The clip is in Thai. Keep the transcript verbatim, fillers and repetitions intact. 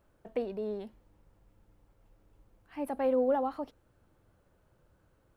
ปกติดีใครจะไปรู้ล่ะว่าเขา